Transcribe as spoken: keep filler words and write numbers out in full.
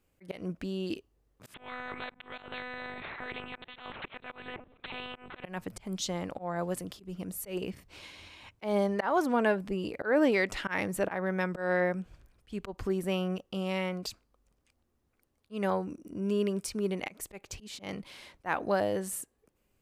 getting beat, for my brother hurting himself because I wasn't paying good enough attention or I wasn't keeping him safe. And that was one of the earlier times that I remember people pleasing and, you know, needing to meet an expectation that was